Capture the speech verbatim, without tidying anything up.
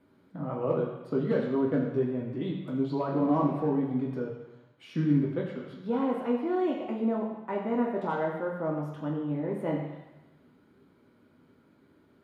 Oh, I love it. So you guys really kind of dig in deep, and there's a lot going on before we even get to shooting the pictures. Yes, I feel like, you know, I've been a photographer for almost twenty years, and